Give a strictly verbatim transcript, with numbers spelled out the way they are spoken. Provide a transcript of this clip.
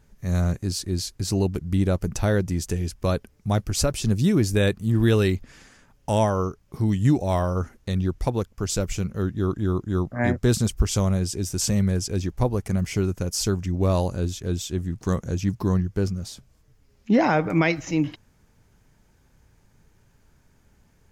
uh, is, is, is a little bit beat up and tired these days. But my perception of you is that you really are who you are, and your public perception or your your your, right. your business persona is, is the same as, as your public, and I'm sure that that's served you well as as if you've grown as you've grown your business. Yeah, it might seem